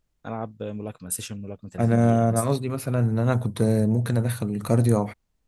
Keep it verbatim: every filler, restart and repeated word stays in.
العب ملاكمه، سيشن ملاكمه تلاتين دقيقه انا انا مثلا. قصدي مثلا ان انا كنت ممكن ادخل الكارديو او